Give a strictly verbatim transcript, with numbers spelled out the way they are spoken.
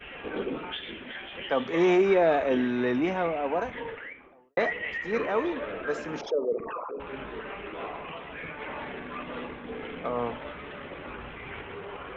طب ايه هي اللي ليها ورق؟ لا كتير قوي بس مش شجرة. اه